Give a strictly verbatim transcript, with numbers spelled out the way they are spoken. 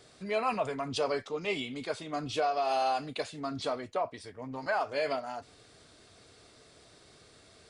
Il mio nonno si mangiava i conigli, mica si mangiava, mica si mangiava i topi, secondo me aveva una